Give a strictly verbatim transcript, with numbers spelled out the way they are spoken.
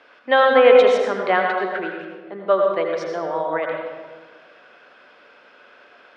No, they had just come down to the creek, and both things know already.